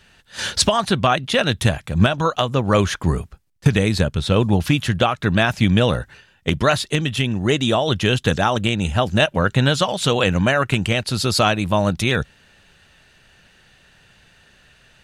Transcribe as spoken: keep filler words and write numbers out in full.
Sponsored by Genetec, a member of the Roche Group. Today's episode will feature Doctor Matthew Miller, a breast imaging radiologist at Allegheny Health Network and is also an American Cancer Society volunteer.